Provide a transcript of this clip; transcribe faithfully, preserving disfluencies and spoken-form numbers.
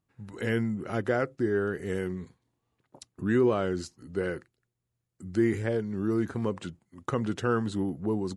And I got there and realized that they hadn't really come up to come to terms with what was